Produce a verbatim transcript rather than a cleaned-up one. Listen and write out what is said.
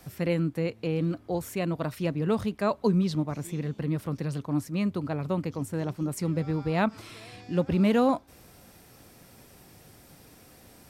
referente en oceanografía biológica. Hoy mismo va a recibir el premio Fronteras del Conocimiento, un galardón que concede la Fundación B B V A. Lo primero,